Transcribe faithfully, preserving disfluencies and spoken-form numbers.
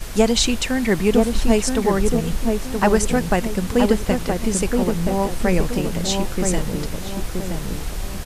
Yet as she turned her beautiful face towards me, I was struck by the complete effect of physical and moral frailty that she presented.